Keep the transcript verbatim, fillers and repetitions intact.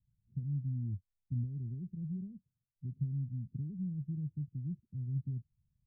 kennen die, die Load-Away-Rasierer, wir kennen die großen Rasierer fürs Gesicht, aber wenn Sie jetzt